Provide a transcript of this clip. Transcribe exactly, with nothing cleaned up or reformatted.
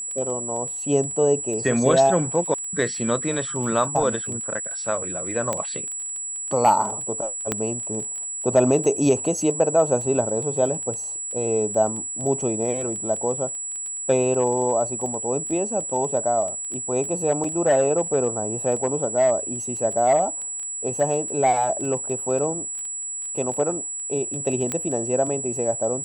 pero no siento de que Te muestra sea... un poco que si no tienes un Lambo eres un fracasado y la vida no va así. Claro, totalmente, totalmente. Y es que sí es verdad, o sea, sí, las redes sociales pues eh, dan mucho dinero y la cosa, pero así como todo empieza, todo se acaba. Y puede que sea muy duradero, pero nadie sabe cuándo se acaba. Y si se acaba, esa gente, la, los que fueron, que no fueron eh, inteligentes financieramente y se gastaron